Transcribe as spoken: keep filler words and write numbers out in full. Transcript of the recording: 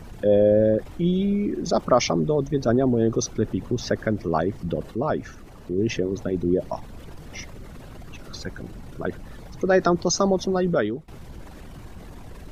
I zapraszam do odwiedzania mojego sklepiku second life dot life, który się znajduje... O, Second Life. Sprzedaję tam to samo co na eBayu.